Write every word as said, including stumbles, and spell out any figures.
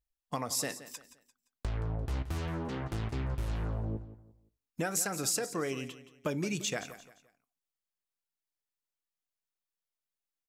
on a synth. Now the sounds are separated by MIDI channel.